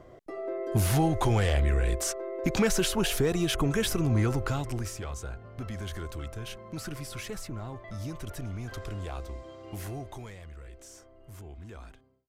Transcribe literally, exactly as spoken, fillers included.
Voo com a Emirates e começa as suas férias com gastronomia local deliciosa, bebidas gratuitas, um serviço excepcional e entretenimento premiado. Voo com a Emirates. Voo melhor.